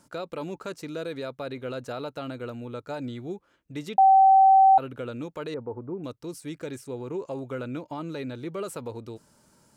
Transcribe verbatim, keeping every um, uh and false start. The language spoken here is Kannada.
ಪ್ರಮುಖ ಚಿಲ್ಲರೆ ವ್ಯಾಪಾರಿಗಳ ಜಾಲತಾಣಗಳ ಮೂಲಕ ನೀವು ಡಿಜಿಟಲ್ ಕಾರ್ಡ್ಗಳನ್ನು ಪಡೆಯಬಹುದು ಮತ್ತು ಸ್ವೀಕರಿಸುವವರು ಅವುಗಳನ್ನು ಆನ್ಲೈನ್ನಲ್ಲಿ ಬಳಸಬಹುದು.